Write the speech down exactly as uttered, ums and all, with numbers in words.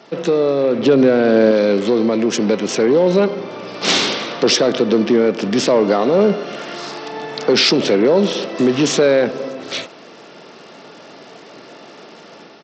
Këtë gjendje zoti Malushi mbetet serioze, për shkak të dëmtimeve të disa organeve, është shumë serioz, megjithëse